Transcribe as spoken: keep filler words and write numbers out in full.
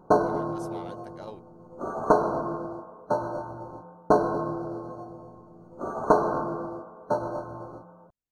اسمع منك قوي.